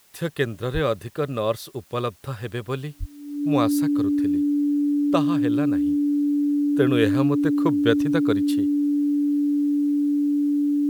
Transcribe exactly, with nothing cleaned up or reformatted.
ସ୍ୱାସ୍ଥ୍ୟ କେନ୍ଦ୍ରରେ ଅଧିକ ନର୍ସ ଉପଲବ୍ଧ ହେବେ ବୋଲି ମୁଁ ଆଶା କରୁଥିଲି, ତାହା ହେଲା ନାହିଁ, ତେଣୁ ଏହା ମୋତେ ଖୁବ୍ ବ୍ୟଥିତ କରିଛି।